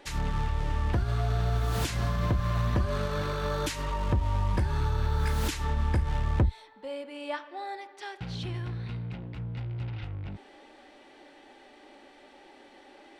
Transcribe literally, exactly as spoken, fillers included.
Baby, I wanna touch you.